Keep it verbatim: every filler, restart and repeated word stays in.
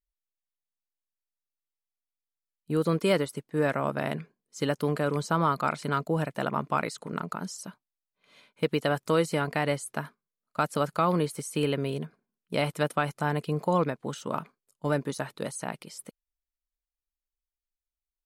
Juutun tietysti pyöröoveen, sillä tunkeudun samaan karsinaan kuhertelevan pariskunnan kanssa. He pitävät toisiaan kädestä, katsovat kauniisti silmiin ja ehtivät vaihtaa ainakin kolme pusua oven pysähtyessä äkisti.